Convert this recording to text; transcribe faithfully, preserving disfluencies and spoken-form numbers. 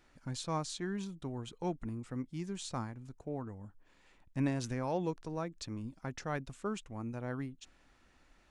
I saw a series of doors opening from either side of the corridor, and as they all looked alike to me, I tried the first one that I reached.